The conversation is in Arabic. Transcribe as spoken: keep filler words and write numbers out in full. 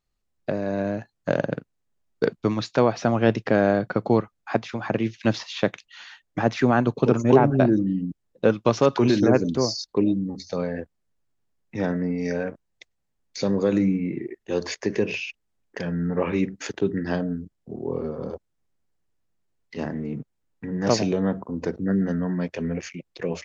آه، آه، بمستوى حسام غالي ك- ككورة، محدش فيهم حريف بنفس الشكل، محدش فيهم عنده القدرة وفي إنه يلعب كل في الباصات كل والسيرفيهات بتوعه. الليفلز، كل المستويات. يعني آه، حسام غالي لو تفتكر كان رهيب في توتنهام، ويعني من الناس طبعا. اللي أنا كنت أتمنى إن هم يكملوا في الاحتراف.